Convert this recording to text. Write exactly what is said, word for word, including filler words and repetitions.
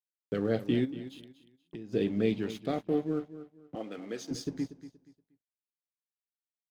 The refuge is a major stopover on the Mississippi